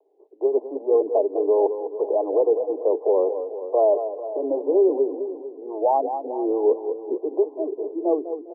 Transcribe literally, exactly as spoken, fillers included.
data studio inside of Google with analytics and so forth. But in the very least, you want to, this is, you know,